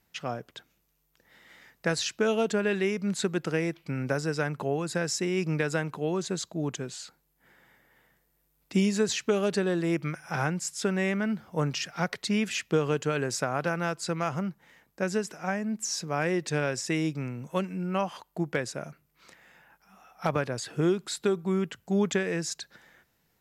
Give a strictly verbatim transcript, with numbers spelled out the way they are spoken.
schreibt: Das spirituelle Leben zu betreten, das ist ein großer Segen, das ist ein großes Gutes. Dieses spirituelle Leben ernst zu nehmen und aktiv spirituelle Sadhana zu machen, das ist ein zweiter Segen und noch gut besser. Aber das höchste Gut, Gute ist,